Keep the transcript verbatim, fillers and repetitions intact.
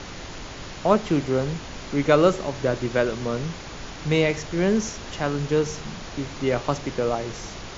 All children, regardless of their development, may experience challenges if they are hospitalized.